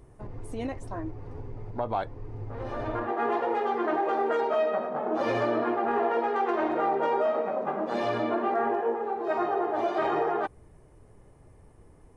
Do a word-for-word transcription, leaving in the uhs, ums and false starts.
See you next time. Bye-bye.